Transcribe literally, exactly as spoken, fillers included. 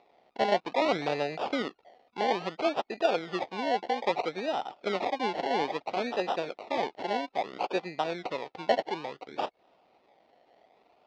and had begun my long cruise. Man had just begun his real conquest of the earth in a sudden series of transoceanic flights and airplanes that designed internal combustion motors.